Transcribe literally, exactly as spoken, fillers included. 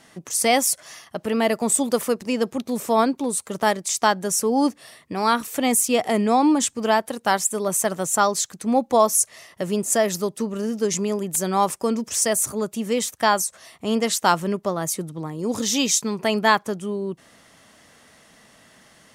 o processo. A primeira consulta foi pedida por telefone pelo secretário de Estado da Saúde. Não há referência a nome, mas poderá tratar-se de Lacerda Salles, que tomou posse a vinte e seis de outubro de dois mil e dezanove, quando o processo relativo a este caso ainda estava no Palácio de Belém. O registro não tem data do